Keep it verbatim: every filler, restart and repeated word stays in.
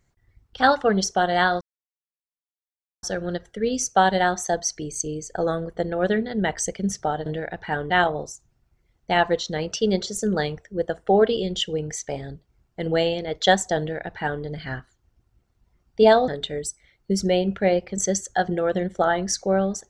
California spotted owls are one of three spotted owl subspecies, along with the northern and Mexican spotted or pound owls. They average nineteen inches in length with a forty inch wingspan and weigh in at just under a pound and a half. The owl hunters, whose main prey consists of northern flying squirrels